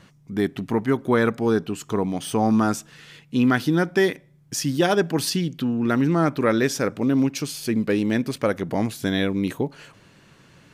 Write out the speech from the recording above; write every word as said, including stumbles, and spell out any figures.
de tu propio cuerpo, de tus cromosomas. Imagínate si ya de por sí tu, la misma naturaleza pone muchos impedimentos para que podamos tener un hijo.